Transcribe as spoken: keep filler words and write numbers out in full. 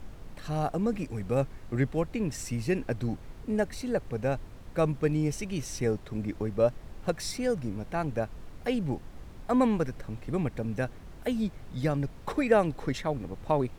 ꯊꯥ ꯑꯃꯒꯤ ꯑꯣꯏꯕ ꯔꯤꯄꯣꯔꯇꯤꯡ ꯁꯤꯖꯟ ꯑꯗꯨ ꯅꯛꯁꯤꯜꯂꯛꯄꯗ ꯀꯝꯄꯅꯤ ꯑꯁꯤꯒꯤ ꯁꯦꯜ-ꯊꯨꯝꯒꯤ ꯑꯣꯏꯕ ꯍꯛꯁꯦꯜꯒꯤ ꯃꯇꯥꯡꯗ ꯑꯩꯕꯨ ꯑꯃꯝꯕꯗ ꯊꯝꯈꯤꯕ ꯃꯇꯝꯗ ꯑꯩ ꯌꯥꯝꯅ ꯈꯣꯏꯔꯥꯡ-ꯈꯣꯏꯁꯥꯎꯅꯕ ꯐꯥꯎꯏ ꯫